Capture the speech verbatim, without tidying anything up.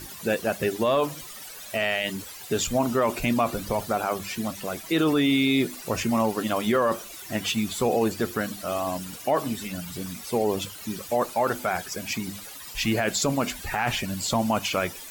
that, that they love. And this one girl came up and talked about how she went to like Italy, or she went over, you know, Europe, and she saw all these different um, art museums and saw all those these art artifacts, and she she had so much passion and so much like